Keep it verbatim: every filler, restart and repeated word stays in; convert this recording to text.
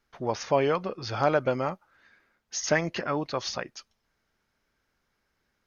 was fired, the "Alabama" sank out of sight.